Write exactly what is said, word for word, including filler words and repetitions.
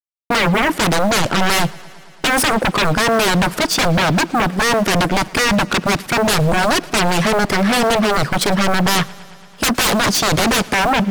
Ngoài ngũ và đánh bài online, ứng dụng của cổng game này được phát triển bởi Bắc một Game và được liệt kê được cập nhật phiên bản mới nhất vào ngày hai mươi tháng hai năm hai nghìn không trăm hai mươi ba. Hiện tại địa chỉ đã đạt tới một